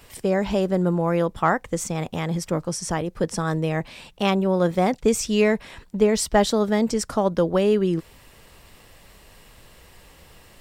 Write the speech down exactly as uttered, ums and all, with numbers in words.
Fairhaven Memorial Park. The Santa Ana Historical Society puts on their annual event. This year, their special event is called The Way We